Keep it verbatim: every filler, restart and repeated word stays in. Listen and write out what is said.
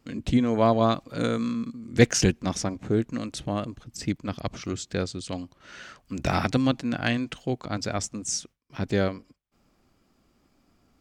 Tino Wawra ähm, wechselt nach Sankt Pölten und zwar im Prinzip nach Abschluss der Saison. Und da hatte man den Eindruck, also erstens hat er